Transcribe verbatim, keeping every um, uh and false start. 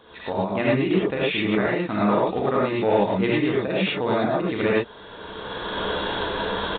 вполне видел те, що являється народ, обраний Богом. Я видел те, що коли-небудь євреї